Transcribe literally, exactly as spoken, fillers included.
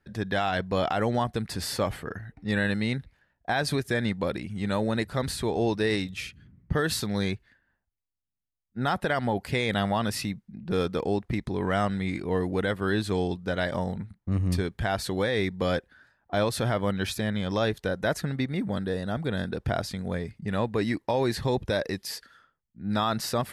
to die, but I don't want them to suffer. You know what I mean? As with anybody, you know, when it comes to old age, personally, not that I'm okay and I want to see the, the old people around me or whatever is old that I own mm-hmm. to pass away, but I also have understanding of life that that's going to be me one day and I'm going to end up passing away, you know, but you always hope that it's non